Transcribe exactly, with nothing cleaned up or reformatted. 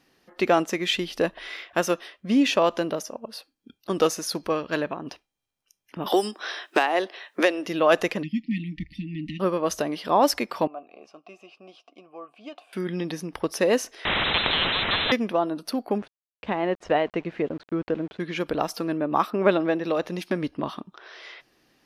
die ganze Geschichte. Also wie schaut denn das aus? Und das ist super relevant. Warum? Weil, wenn die Leute keine Rückmeldung bekommen darüber, was da eigentlich rausgekommen ist und die sich nicht involviert fühlen in diesen Prozess, irgendwann in der Zukunft keine zweite Gefährdungsbeurteilung psychischer Belastungen mehr machen, weil dann werden die Leute nicht mehr mitmachen.